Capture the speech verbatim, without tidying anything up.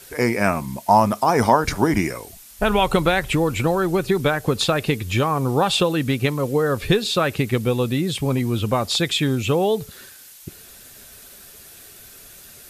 A M on iHeartRadio. And welcome back. George Noory with you, back with psychic John Russell. He became aware of his psychic abilities when he was about six years old.